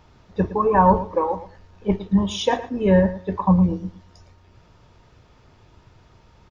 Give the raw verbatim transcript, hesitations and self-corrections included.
de Boyaokro est un chef-lieu de commune.